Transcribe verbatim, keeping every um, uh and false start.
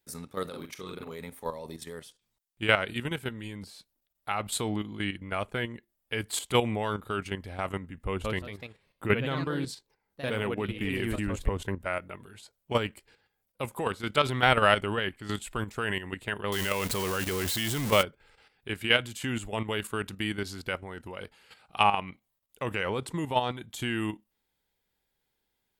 and the player that we've truly been waiting for all these years. Yeah, even if it means absolutely nothing, it's still more encouraging to have him be posting, posting good, good numbers than, than it would be if he was posting bad numbers. Like, of course, it doesn't matter either way because it's spring training and we can't really know until the regular season, but if you had to choose one way for it to be, this is definitely the way. Um, okay, let's move on to